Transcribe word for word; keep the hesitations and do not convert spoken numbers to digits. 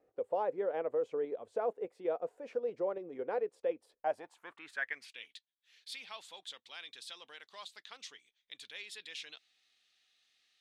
the five-year anniversary of South Ixia officially joining the United States as its fifty-second state. See how folks are planning to celebrate across the country in today's edition